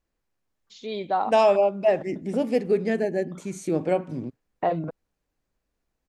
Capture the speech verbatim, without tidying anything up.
uscita. No, vabbè, mi, mi sono vergognata tantissimo, però mm, Eh beh,